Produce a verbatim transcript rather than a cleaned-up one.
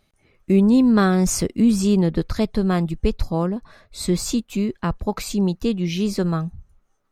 Une immense usine de traitement du pétrole se situe à proximité du gisement.